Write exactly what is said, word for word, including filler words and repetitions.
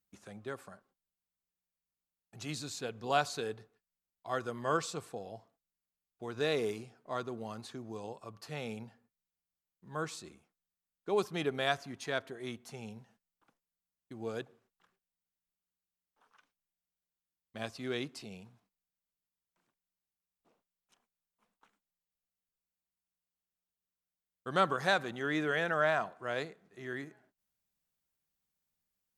anything different. And Jesus said, "Blessed are the merciful, for they are the ones who will obtain mercy." Go with me to Matthew chapter eighteen, if you would. Matthew eighteen. Remember, heaven, you're either in or out, right? You're